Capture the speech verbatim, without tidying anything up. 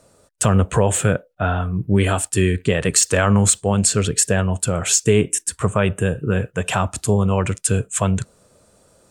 turn a profit. Um, we have to get external sponsors, external to our state, to provide the, the, the capital in order to fund